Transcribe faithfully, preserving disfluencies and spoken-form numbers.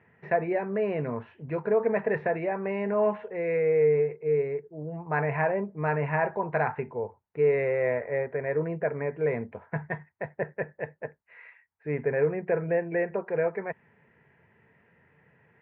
estresaría menos. Yo creo que me estresaría menos eh, eh, un manejar, en, manejar con tráfico que eh, tener un internet lento. Sí, tener un internet lento creo que me